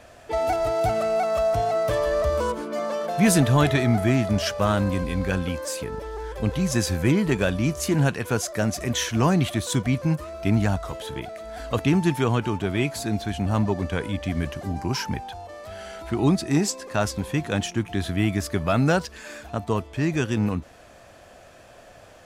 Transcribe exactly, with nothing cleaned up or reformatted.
Wir sind heute im wilden Spanien in Galizien. Und dieses wilde Galizien hat etwas ganz Entschleunigtes zu bieten, den Jakobsweg. Auf dem sind wir heute unterwegs, zwischen Hamburg und Tahiti mit Udo Schmidt. Für uns ist Carsten Fick ein Stück des Weges gewandert, hat dort Pilgerinnen und